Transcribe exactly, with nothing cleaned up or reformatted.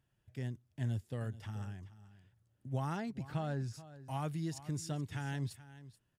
and a third time. Why? Because obvious can sometimes